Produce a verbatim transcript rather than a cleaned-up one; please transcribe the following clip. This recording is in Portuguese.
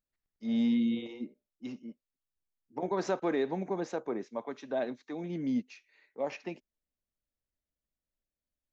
E, e- e- vamos começar por ele. Vamos começar por esse. Uma quantidade, tem um limite. Eu acho que tem que